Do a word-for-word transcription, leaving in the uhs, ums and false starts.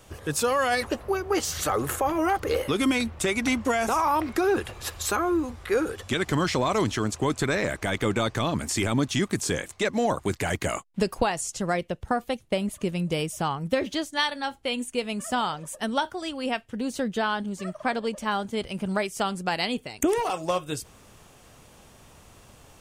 It's all right. We're, we're so far up here. Look at me. Take a deep breath. Oh, I'm good. So good. Get a commercial auto insurance quote today at geico dot com and see how much you could save. Get more with Geico. The quest to write the perfect Thanksgiving Day song. There's just not enough Thanksgiving songs. And luckily, we have producer John, who's incredibly talented and can write songs about anything. Ooh, I love this.